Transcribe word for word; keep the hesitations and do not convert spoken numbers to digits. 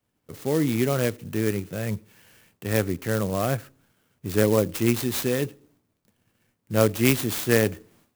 for you. You don't have to do anything to have eternal life. Is that what Jesus said? No, Jesus said,